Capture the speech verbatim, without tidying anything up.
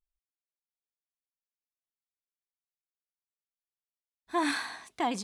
はあ、大丈